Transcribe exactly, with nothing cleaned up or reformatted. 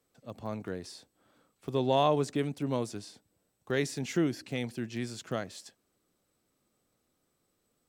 upon grace. For the law was given through Moses. Grace and truth came through Jesus Christ.